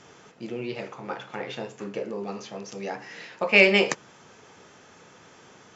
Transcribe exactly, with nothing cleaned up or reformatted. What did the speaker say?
we don't really have much connections to get lobangs from, so yeah. Okay, next.